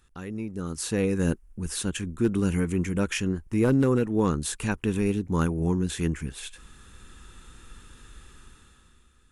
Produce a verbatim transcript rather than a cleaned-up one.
I need not say that, with such a good letter of introduction, the unknown at once captivated my warmest interest.